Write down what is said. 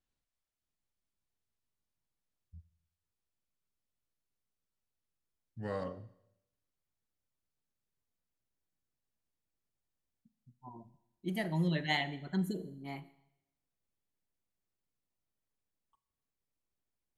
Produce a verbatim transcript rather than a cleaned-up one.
Vâng. Ờ. Ít nhất là có người về mình có tâm sự nghe.